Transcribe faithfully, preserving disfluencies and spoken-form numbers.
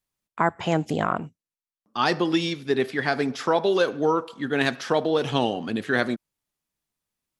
our pantheon? I believe that if you're having trouble at work, you're going to have trouble at home. And if you're having